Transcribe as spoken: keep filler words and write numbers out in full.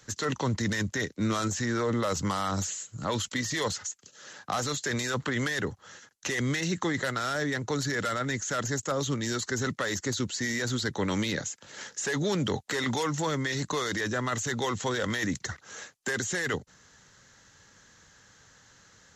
resto del continente no han sido las más auspiciosas. Ha sostenido primero que México y Canadá debían considerar anexarse a Estados Unidos, que es el país que subsidia sus economías. Segundo, que el Golfo de México debería llamarse Golfo de América. Tercero,